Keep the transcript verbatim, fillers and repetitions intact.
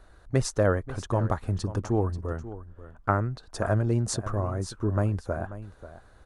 Miss Derrick had gone back into the drawing room, and, to Emmeline's surprise, remained there.